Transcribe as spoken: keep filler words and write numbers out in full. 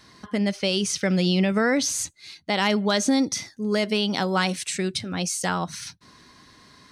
in the face from the universe that I wasn't living a life true to myself.